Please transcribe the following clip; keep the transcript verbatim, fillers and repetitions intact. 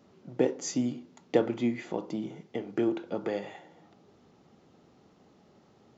Betsy W D forty and Build A Bear